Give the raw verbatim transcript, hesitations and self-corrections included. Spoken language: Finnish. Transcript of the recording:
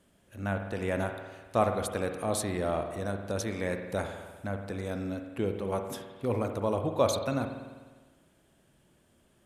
näyttelijänä tarkastelet asiaa ja näyttää sille, että näyttelijän työt ovat jollain tavalla hukassa tänä